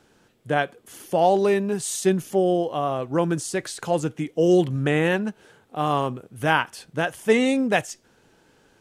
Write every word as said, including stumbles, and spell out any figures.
that fallen, sinful, uh, Romans six calls it the old man. Um, that, that thing that's